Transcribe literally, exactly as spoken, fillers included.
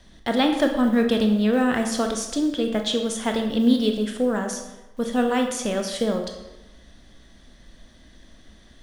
At length, upon her getting nearer, I saw distinctly that she was heading immediately for us, with her light sails filled.